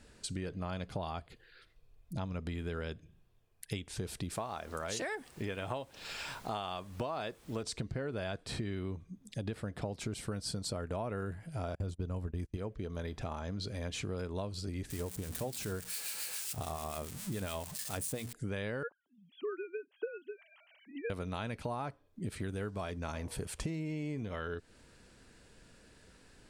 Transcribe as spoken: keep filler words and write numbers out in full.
to be at nine o'clock. I'm going to be there at eight fifty-five, right? Sure. You know, uh, but let's compare that to uh, different cultures. For instance, our daughter uh, has been over to Ethiopia many times, and she really loves the Ethiopian culture. Uh, you know, I think there, sort of, it says you have a nine o'clock. If you're there by nine fifteen or